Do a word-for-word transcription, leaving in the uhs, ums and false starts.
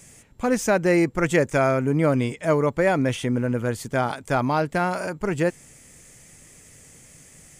Bħalissa dej proġett tal-Unjoni Ewropea mmexxi mill-Università ta' Malta, proġett